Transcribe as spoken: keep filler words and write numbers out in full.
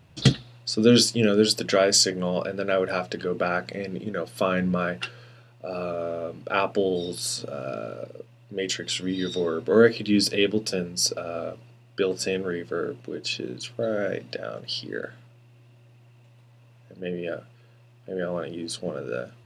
So there's, you know, there's the dry signal, and then I would have to go back and, you know, find my uh, Apple's uh, matrix reverb, or I could use Ableton's uh, built-in reverb, which is right down here. And maybe uh, maybe I want to use one of the